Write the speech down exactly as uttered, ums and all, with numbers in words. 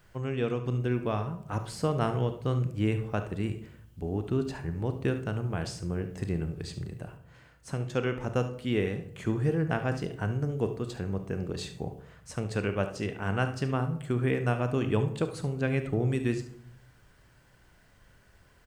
오늘 여러분들과 앞서 나누었던 예화들이 모두 잘못되었다는 말씀을 드리는 것입니다. 상처를 받았기에 교회를 나가지 않는 것도 잘못된 것이고, 상처를 받지 않았지만 교회에 나가도 영적 성장에 도움이 되지